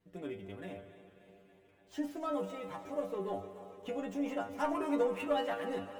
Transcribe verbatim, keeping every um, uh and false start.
등급이기 때문에 실수만 없이 다 풀었어도 기본의 충실한 사고력이 너무 필요하지 않은